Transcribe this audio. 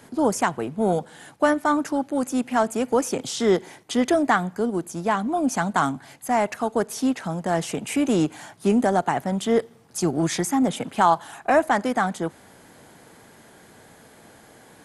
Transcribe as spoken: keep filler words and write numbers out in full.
落下帷幕。官方初步计票结果显示，执政党格鲁吉亚梦想党在超过七成的选区里赢得了百分之九十三的选票，而反对党只